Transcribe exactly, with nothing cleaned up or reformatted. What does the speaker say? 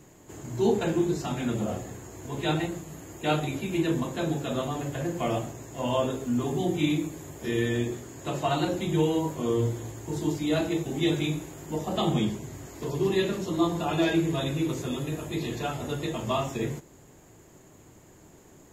दो पहलू के सामने नजर आते हैं। वो क्या है? क्या आप देखिए कि जब मक्का मुकर्रमा में कहर पड़ा और लोगों की कफालत की जो खुसूसियात की खूबियां थी वो खत्म हुई, तो हुजूर अकरम सल्लल्लाहु अलैहि वसल्लम ने अपने चचा हजरत अब्बास से